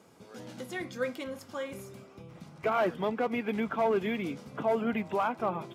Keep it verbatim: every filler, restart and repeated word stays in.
Is there a drink in this place? Guys, Mom got me the new Call of Duty. Call of Duty Black Ops.